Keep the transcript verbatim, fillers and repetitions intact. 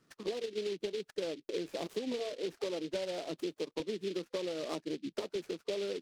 La regimentarista es asumă, e scolarizarea acestor copii, fiind o școală acreditată și o școală